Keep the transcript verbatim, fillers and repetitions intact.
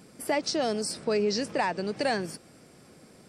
Sete anos foi registrada no trânsito.